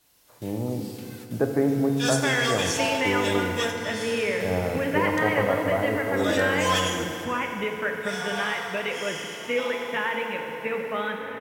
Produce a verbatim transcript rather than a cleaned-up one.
Sim, depende muito da Uh-huh, região, female porque, monthly of the year. hã, Was tem that a night ponta a da little bit praia different que from ela já é tonight? mais Quite different from tonight, but it was still exciting, it was still fun.